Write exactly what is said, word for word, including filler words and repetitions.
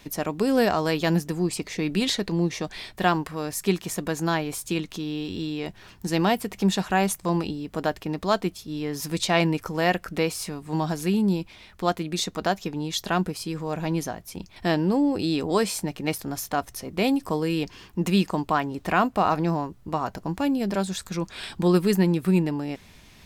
це робили, але я не здивуюся, якщо і більше, тому що Трамп скільки себе знає, стільки і займається таким шахрайством, і податки не платить, і звичайний клерк десь в магазині платить більше податків, ніж Трамп і всі його організації. Ну і ось на кінець настав цей день, коли дві компанії Трампа, а в нього багато компаній, одразу ж скажу, були визнані винними